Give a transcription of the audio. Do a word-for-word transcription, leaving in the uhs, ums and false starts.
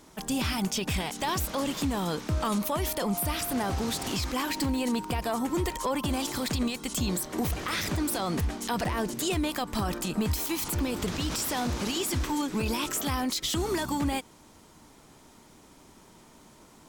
Die Handschicken, das Original. Am fünften und sechsten August ist Plausch-Turnier mit gegen hundert originell kostümierten Teams auf echtem Sand. Aber auch diese Megaparty mit fünfzig Meter Beachsand, Riesenpool, Relax Lounge, Schaumlagune.